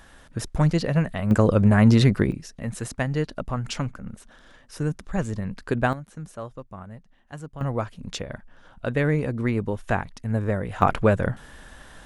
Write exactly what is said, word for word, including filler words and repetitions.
was pointed at an angle of ninety degrees and suspended upon trunkins, so that the president could balance himself upon it as upon a rocking chair, a very agreeable fact in the very hot weather.